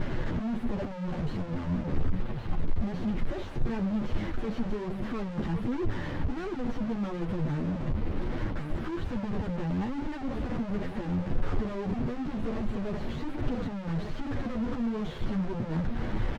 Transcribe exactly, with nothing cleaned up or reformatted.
Niestety nie osiągamy. Jeśli chcesz sprawdzić, co się dzieje z Twoim czasem, mam dla Ciebie małe zadanie. Stwórz sobie tabelę, nawet taką z Excel, w której będziesz zapisywać wszystkie czynności, które wykonujesz w ciągu dnia.